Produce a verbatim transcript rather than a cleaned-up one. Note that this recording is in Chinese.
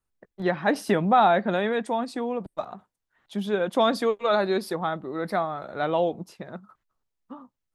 也还行吧，可能因为装修了吧，就是装修了，他就喜欢，比如说这样来捞我们钱。